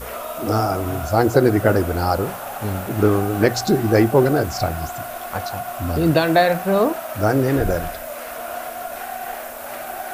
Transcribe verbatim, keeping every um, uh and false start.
Songs అన్ని record అయిపోయినాయి ఆరు. ఇప్పుడు నెక్స్ట్ ఇది అయిపోగానే అది స్టార్ట్ చేస్తాం. అచ్చా, దాని డైరెక్టర్? దాన్ని నేనే డైరెక్టర్.